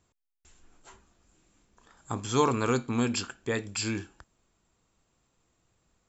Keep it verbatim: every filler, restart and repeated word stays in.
обзор на ред меджик пять джи